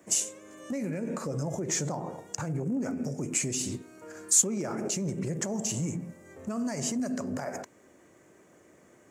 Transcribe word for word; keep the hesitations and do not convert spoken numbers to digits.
那个人可能会迟到，他永远不会缺席。所以啊，请你别着急，要耐心的等待。